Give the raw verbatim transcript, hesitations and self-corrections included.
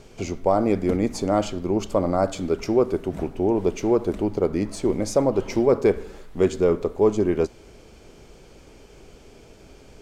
županije dionici našeg društva na način da čuvate tu kulturu, da čuvate tu tradiciju, ne samo da čuvate, već da ju također i razvijate.